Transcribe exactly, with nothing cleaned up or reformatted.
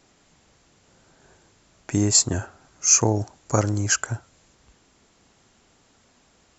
песня шел парнишка